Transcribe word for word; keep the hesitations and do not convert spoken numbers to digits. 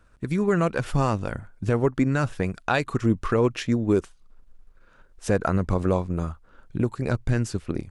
If you were not a father, there would be nothing I could reproach you with," said Anna Pavlovna, looking up pensively.